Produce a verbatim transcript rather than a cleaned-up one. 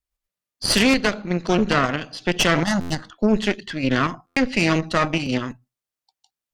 Sriedek minn kull dar, speċjalment jekk tkun triq twila, kemm fihom tagħbija.